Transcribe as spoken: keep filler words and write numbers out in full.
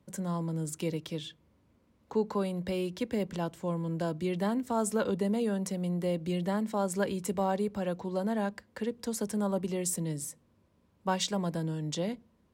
satın almanız gerekir. KuCoin P iki P platformunda birden fazla ödeme yönteminde birden fazla itibari para kullanarak kripto satın alabilirsiniz. Başlamadan önce